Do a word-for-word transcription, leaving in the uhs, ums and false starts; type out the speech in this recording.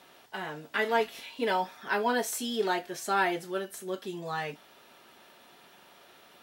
Um, I like, you know, I want to see like the sides, what it's looking like.